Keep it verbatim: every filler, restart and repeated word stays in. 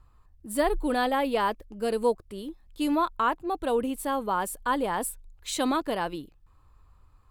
जर कुणाला यात गर्वोक्ती किंवा आत्मप्रौढीचा वास आल्यास क्षमा करावी.